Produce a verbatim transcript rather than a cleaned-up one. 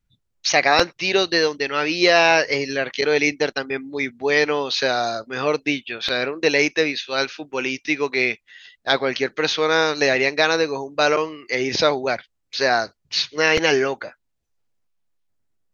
Sacaban tiros de donde no había, el arquero del Inter también muy bueno, o sea, mejor dicho, o sea, era un deleite visual futbolístico que a cualquier persona le darían ganas de coger un balón e irse a jugar. O sea, es una vaina loca.